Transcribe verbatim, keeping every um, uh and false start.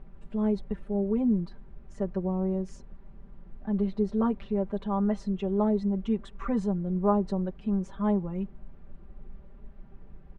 flies before wind," said the warriors, "and it is likelier that our messenger lies in the Duke's prison than rides on the King's highway."